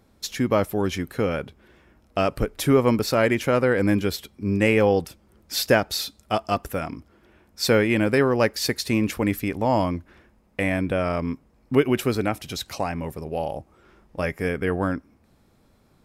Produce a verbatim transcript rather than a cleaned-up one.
two by fours you could, uh, put two of them beside each other, and then just nailed steps uh, up them. So, you know, they were like sixteen, twenty feet long, and um, w- which was enough to just climb over the wall. Like uh, there weren't